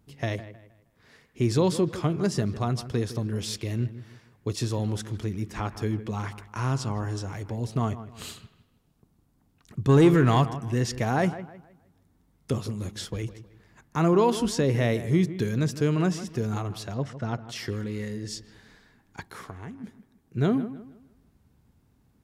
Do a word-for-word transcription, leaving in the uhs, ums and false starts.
K. He's also countless implants placed under his skin, which is almost completely tattooed black, as are his eyeballs now. Believe it or not, this guy doesn't look sweet. And I would also say, hey, who's doing this to him? Unless he's doing that himself, that surely is a crime. No?